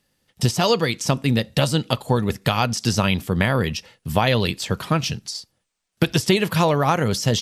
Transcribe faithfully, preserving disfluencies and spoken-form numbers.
To celebrate something that doesn't accord with God's design for marriage violates her conscience. But the state of Colorado says